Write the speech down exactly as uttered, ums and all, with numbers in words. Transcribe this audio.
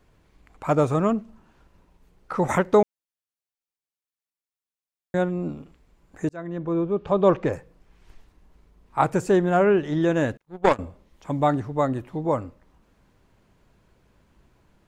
받아서는 그 활동 회장님보다도 더 넓게 아트 세미나를 일 년에 두 번, 전반기, 후반기 두 번